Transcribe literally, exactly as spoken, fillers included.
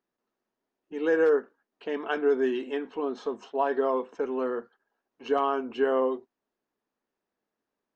He later came under the influence of Sligo fiddler John Joe